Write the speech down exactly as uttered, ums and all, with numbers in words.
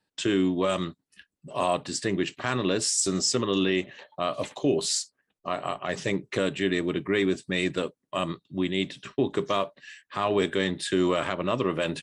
to um, our distinguished panelists. And similarly, uh, of course, I, I think uh, Julia would agree with me that um, we need to talk about how we're going to uh, have another event